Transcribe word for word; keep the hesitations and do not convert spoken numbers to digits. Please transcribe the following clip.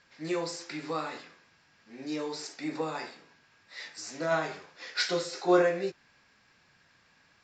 Не успеваю, не успеваю. Знаю, что скоро метель.